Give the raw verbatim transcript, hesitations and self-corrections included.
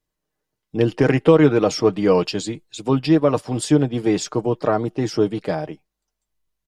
Nel territorio della sua diocesi svolgeva la funzione di vescovo tramite i suoi vicari.